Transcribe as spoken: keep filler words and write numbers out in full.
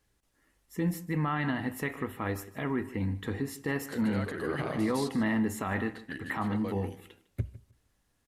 Since the miner had sacrificed everything to his destiny, the old man decided to become involved.